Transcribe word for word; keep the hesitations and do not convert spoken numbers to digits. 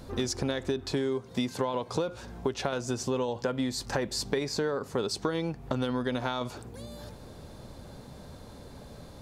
is connected to the throttle clip, which has this little W type spacer for the spring. And then we're gonna have